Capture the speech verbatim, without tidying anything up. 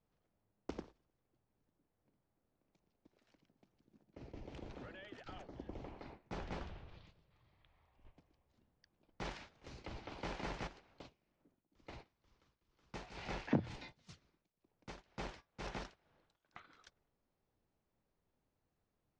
Grenade out.